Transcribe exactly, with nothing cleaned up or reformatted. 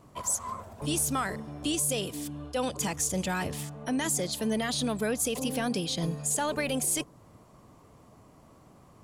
Be smart. Be safe. Don't text and drive. A message from the National Road Safety Foundation celebrating six